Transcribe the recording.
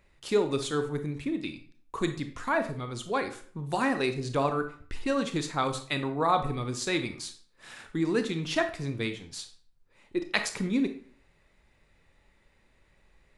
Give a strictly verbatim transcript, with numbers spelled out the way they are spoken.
kill the serf with impunity, could deprive him of his wife, violate his daughter, pillage his house, and rob him of his savings. Religion checked his invasions. It excommunicated